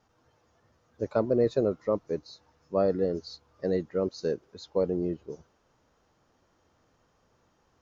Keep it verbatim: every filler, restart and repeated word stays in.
The combination of trumpets, violins, and a drum set is quite unusual.